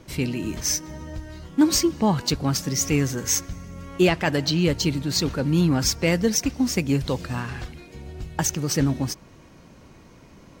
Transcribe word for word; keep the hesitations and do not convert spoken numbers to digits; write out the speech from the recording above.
feliz. Não se importe com as tristezas e a cada dia tire do seu caminho as pedras que conseguir tocar. As que você não consegue